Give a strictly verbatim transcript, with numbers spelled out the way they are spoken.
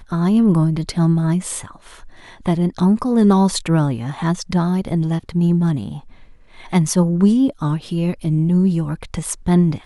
I am going to tell myself that an uncle in Australia has died and left me money, and so we are here in New York to spend it.